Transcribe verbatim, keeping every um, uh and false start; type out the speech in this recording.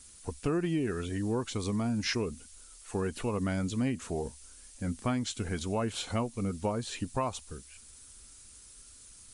For thirty years he works as a man should, for it's what a man's made for, and thanks to his wife's help and advice he prospers.